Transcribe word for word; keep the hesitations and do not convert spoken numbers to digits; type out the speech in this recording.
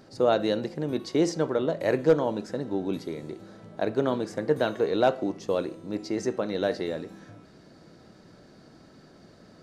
So అది అందుకని మీరు చేసినప్పుడల్లా ఎర్గనామిక్స్ అని గూగుల్ చేయండి. ఎర్గనామిక్స్ అంటే దాంట్లో ఎలా కూర్చోవాలి, మీరు చేసే పని ఎలా చేయాలి,